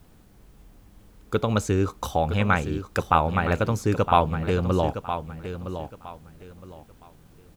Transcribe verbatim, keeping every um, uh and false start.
ก็ต้องมาซื้อของให้ใหม่กระเป๋าใหม่แล้วก็ต้องซื้อกระเป๋าเหมือนเดิมมาหลอกกระเป๋าเหมือนเดิมมาหลอกกระเป๋าเหมือนเดิมมาหลอก